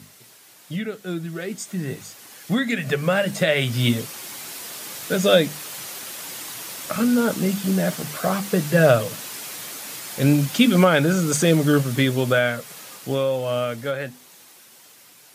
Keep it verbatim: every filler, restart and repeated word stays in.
You don't own the rights to this. We're going to demonetize you. It's like, I'm not making that for profit, though. And keep in mind, this is the same group of people that will uh, go ahead